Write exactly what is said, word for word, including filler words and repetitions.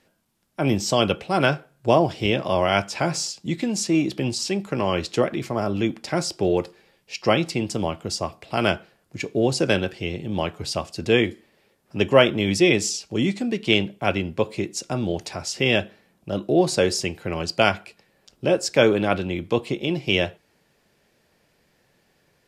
And inside a planner, well, here are our tasks. You can see it's been synchronized directly from our Loop task board straight into Microsoft Planner, which will also then appear in Microsoft To Do. And the great news is, well, you can begin adding buckets and more tasks here, and they'll also synchronize back. Let's go and add a new bucket in here.